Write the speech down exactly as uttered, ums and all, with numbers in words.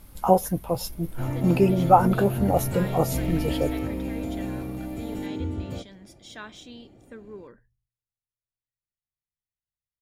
Außenposten, um gegenüber Angriffen aus dem Osten sicherten. Shashi Tharoor